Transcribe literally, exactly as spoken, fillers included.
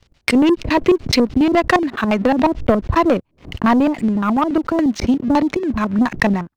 ᱱᱤᱛ ᱠᱷᱟᱹᱛᱤᱨ ᱪᱷᱟᱹᱴᱭᱟᱹᱨ ᱟᱠᱟᱱ ᱦᱟᱭᱫᱨᱟᱵᱟᱫ ᱴᱚᱴᱷᱟ ᱨᱮ ᱟᱞᱮᱭᱟᱜ ᱱᱟᱣᱟ ᱫᱚᱠᱟᱱ ᱡᱷᱤᱡ ᱵᱟᱨᱮᱛᱤᱧ ᱵᱷᱟᱵᱽᱱᱟᱜ ᱠᱟᱱᱟ᱾